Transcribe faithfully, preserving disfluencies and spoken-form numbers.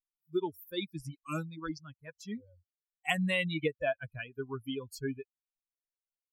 little thief is the only reason I kept you. Yeah. And then you get that, okay, the reveal too that